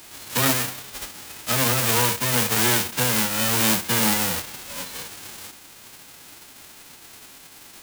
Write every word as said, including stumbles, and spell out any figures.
Funny. I don't have the whole funny, but here's ten, and I owe you ten more.